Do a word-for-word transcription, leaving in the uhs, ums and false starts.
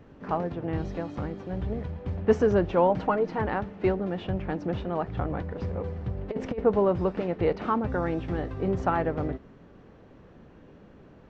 College of Nanoscale Science and Engineering. This is a Joule twenty ten F field emission transmission electron microscope. It's capable of looking at the atomic arrangement inside of a material.